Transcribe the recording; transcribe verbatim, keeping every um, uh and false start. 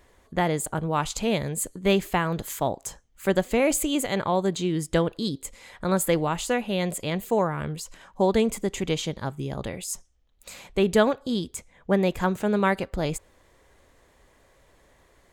that is unwashed hands, they found fault. For the Pharisees and all the Jews don't eat unless they wash their hands and forearms, holding to the tradition of the elders. They don't eat when they come from the marketplace